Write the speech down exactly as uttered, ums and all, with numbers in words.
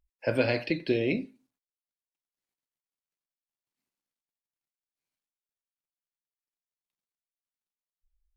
Have a hectic day?